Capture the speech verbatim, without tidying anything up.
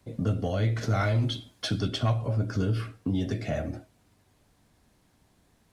The boy climbed to the top of a cliff near the camp.